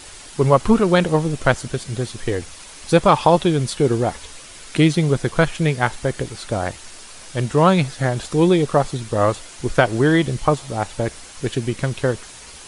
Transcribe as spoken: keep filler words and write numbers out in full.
When Wapooda went over the precipice and disappeared, Zeppa halted and stood erect, gazing with a questioning aspect at the sky, and drawing his hand slowly across his brows with that wearied and puzzled aspect which had become characteristic.